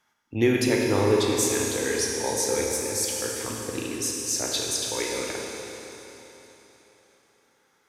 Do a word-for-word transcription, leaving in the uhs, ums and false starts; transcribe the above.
New technology centers also exist for companies such as Toyota.